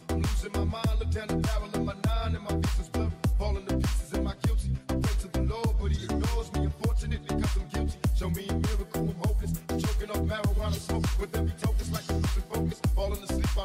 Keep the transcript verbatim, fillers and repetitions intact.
I'm losing my mind, look down the barrel of my nine, and my vision's blurry, falling to pieces. Am I guilty? I pray to the Lord, but he ignores me, unfortunately, because I'm guilty. Show me a miracle, I'm hopeless. I'm choking off marijuana smoke with every token, it's like I'm losing focus, falling asleep.